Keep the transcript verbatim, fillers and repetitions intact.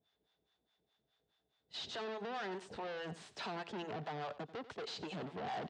Shauna Lawrence was talking about a book that she had read